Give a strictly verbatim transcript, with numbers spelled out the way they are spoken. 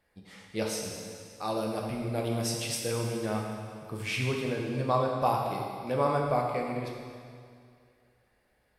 Jasně, ale napí, nalíme si čistého vína, jako v životě ne, nemáme páky, nemáme páky, ani kdyby